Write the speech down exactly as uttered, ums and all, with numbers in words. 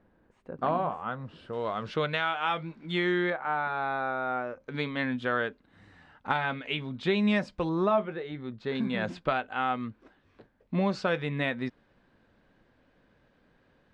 Still oh, I'm sure. I'm sure. Now, um, you are event manager at um, Evil Genius, beloved Evil Genius, but um, more so than that, there's